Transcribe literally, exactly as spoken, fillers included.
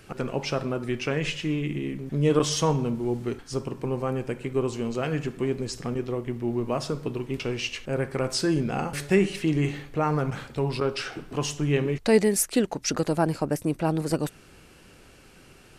a ten obszar na dwie części, nierozsądne byłoby zaproponowanie takiego rozwiązania, gdzie po jednej stronie drogi byłby basen, po drugiej część rekreacyjna. W tej chwili planem tą rzecz prostujemy. To jeden z kilku przygotowanych obecnie planów zagospodarowania